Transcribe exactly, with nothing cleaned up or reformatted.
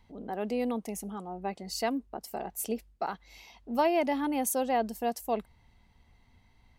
Och det är ju någonting som han har verkligen kämpat för att slippa. Vad är det han är så rädd för att folk